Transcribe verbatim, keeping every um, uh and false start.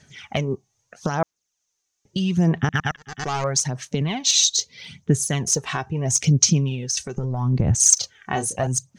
And flowers, even after flowers have finished, the sense of happiness continues for the longest as, as